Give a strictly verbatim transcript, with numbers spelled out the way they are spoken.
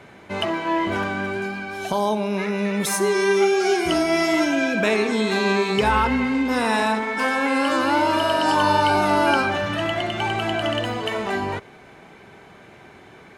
紅絲美人